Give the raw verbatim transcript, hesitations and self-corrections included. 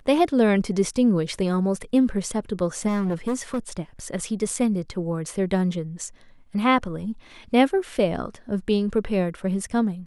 They had learned to distinguish the almost imperceptible sound of his footsteps as he descended towards their dungeons, and happily never failed of being prepared for his coming.